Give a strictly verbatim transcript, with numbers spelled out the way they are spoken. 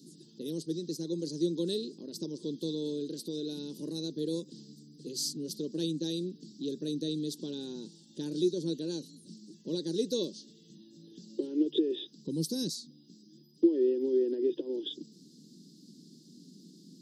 Teníamos pendiente esta conversación con él, ahora estamos con todo el resto de la jornada, pero es nuestro prime time y el prime time es para Carlitos Alcaraz. Hola, Carlitos. Buenas noches. ¿Cómo estás? Muy bien, muy bien, aquí estamos.